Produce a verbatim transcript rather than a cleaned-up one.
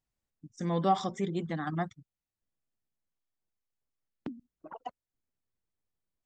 بس الموضوع خطير جدا عامة.